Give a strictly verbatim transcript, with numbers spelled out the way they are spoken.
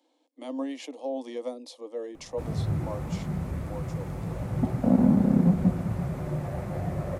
Memory should hold the events of a very troublesome march, more troubled.